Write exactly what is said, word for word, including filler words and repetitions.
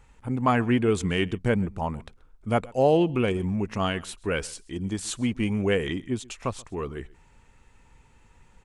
and my readers may depend upon it, that all blame which I express in this sweeping way is trustworthy.